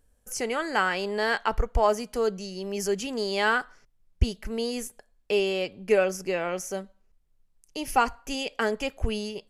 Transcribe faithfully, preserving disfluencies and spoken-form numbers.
online a proposito di misoginia, pick-mes e girls girls. Infatti anche qui